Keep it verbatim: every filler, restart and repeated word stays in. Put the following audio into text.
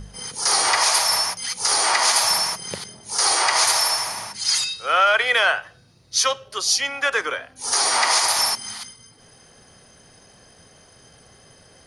悪いな、ちょっと死んでてくれ。